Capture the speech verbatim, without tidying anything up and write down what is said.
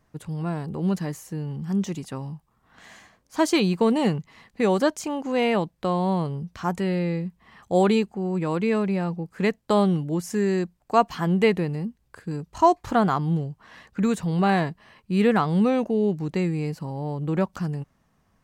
정말 너무 잘 쓴 한 줄이죠. 사실 이거는 그 여자친구의 어떤 다들 어리고 여리여리하고 그랬던 모습과 반대되는 그 파워풀한 안무, 그리고 정말 이를 악물고 무대 위에서 노력하는